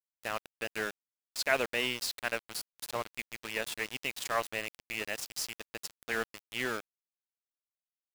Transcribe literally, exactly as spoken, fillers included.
down defender. Skylar Mays kind of was telling a few people yesterday he thinks Charles Manning could be an S E C Defensive Player of the Year